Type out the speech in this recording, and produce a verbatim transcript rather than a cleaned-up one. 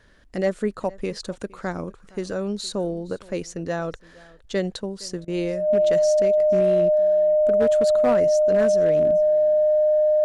and every copyist of the crowd with his own soul that face endowed, gentle, severe, majestic, mean, but which was Christ the Nazarene.